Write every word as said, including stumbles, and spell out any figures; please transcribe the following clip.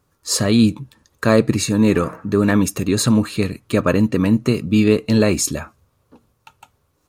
Sayid cae prisionero de una misteriosa mujer que aparentemente vive en la isla.